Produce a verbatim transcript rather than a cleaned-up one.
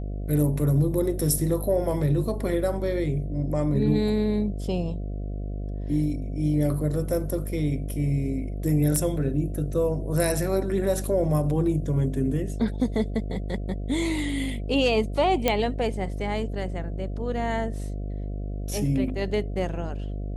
pero, pero muy bonito, estilo como mameluco, pues era un bebé, un mameluco. Mm, sí. Y, y me acuerdo tanto que, que tenía el sombrerito, todo. O sea, ese libro es como más bonito, ¿me entendés? Y después ya lo empezaste a disfrazar de puras espectros Sí. de terror.